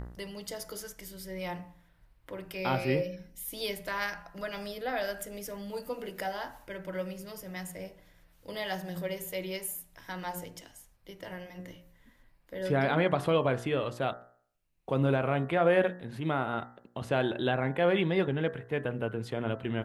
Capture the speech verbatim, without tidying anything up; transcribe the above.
de muchas cosas que sucedían. Porque Ah, sí. sí está, bueno, a mí la verdad se me hizo muy complicada, pero por lo mismo se me hace una de las mejores series jamás hechas, literalmente. Pero Sí, a, a mí me tú, pasó algo parecido. O sea, cuando la arranqué a ver, encima, o sea, la la arranqué a ver y medio que no le presté tanta atención a los primeros